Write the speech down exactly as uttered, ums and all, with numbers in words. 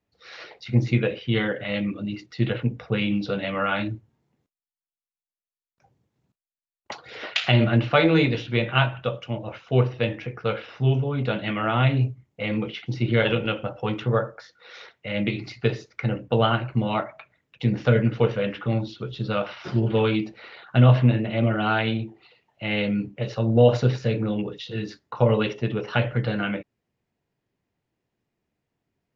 So you can see that here um, on these two different planes on M R I. Um, and finally, there should be an aqueductal or fourth ventricular flow void on M R I, um, which you can see here. I don't know if my pointer works, um, but you can see this kind of black mark between the third and fourth ventricles, which is a flow void. And often in M R I, um, it's a loss of signal, which is correlated with hyperdynamic